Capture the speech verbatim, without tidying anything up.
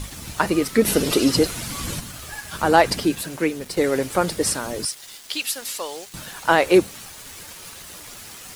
I think it's good for them to eat it. I like to keep some green material in front of the sows. Keeps them full. Uh, it